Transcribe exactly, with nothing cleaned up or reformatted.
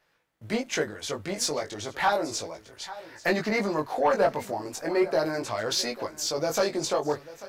beat triggers or beat selectors or pattern selectors. And you can even record that performance and make that an entire sequence. So that's how you can start working.